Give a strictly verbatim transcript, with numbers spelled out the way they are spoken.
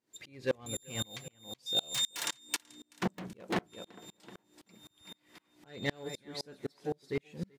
piezo on the panel. So, yep, yep. Alright, now let's reset this pole station.